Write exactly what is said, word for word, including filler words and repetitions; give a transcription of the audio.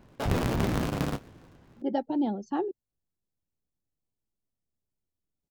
da panela, sabe?